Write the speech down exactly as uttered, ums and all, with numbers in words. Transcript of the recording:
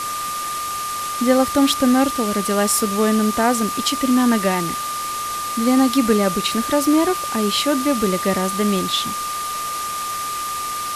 Дело в том, что Мёртл родилась с удвоенным тазом и четырьмя ногами. Две ноги были обычных размеров, а еще две были гораздо меньше.